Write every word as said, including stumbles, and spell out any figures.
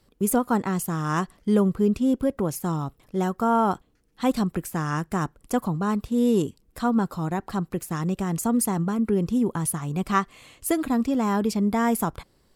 วิศวกรอาสาลงพื้นที่เพื่อตรวจสอบแล้วก็ให้คำปรึกษากับเจ้าของบ้านที่เข้ามาขอรับคำปรึกษาในการซ่อมแซมบ้านเรือนที่อยู่อาศัยนะคะซึ่งครั้งที่แล้วดิฉันได้สอบ